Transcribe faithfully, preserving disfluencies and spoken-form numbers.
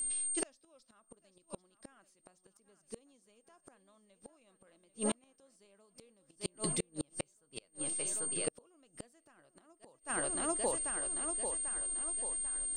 Gjithashtu është hapur edhe një komunikat sipas të cilës G njëzet pranon nevojën për emetimin e eto zero deri në vitin dy mijë e pesëdhjetë. Folur me gazetarët në aeroport, në aeroport, në aeroport, në aeroport.